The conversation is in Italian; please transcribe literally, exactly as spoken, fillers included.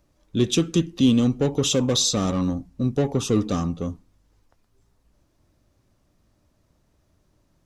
Le ciocchettine un poco s'abbassarono, un poco soltanto.